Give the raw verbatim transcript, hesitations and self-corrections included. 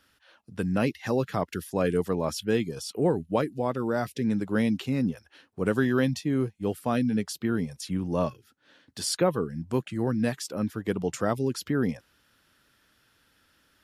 the night helicopter flight over Las Vegas, or whitewater rafting in the Grand Canyon. Whatever you're into, you'll find an experience you love. Discover and book your next unforgettable travel experience.